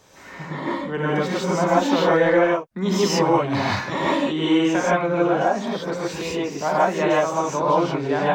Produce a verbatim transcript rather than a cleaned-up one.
Говорю, что знаешь, что я говорил не сегодня. И самое главное, что в случае ситуации я должен, я